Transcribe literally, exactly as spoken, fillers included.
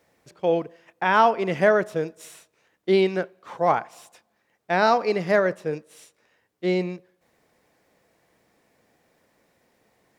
It's called Our Inheritance in Christ. Our inheritance in